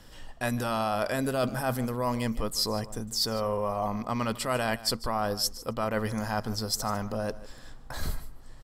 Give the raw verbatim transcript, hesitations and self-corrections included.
and uh, ended up having the wrong input selected. So um, I'm gonna try to act surprised about everything that happens this time, but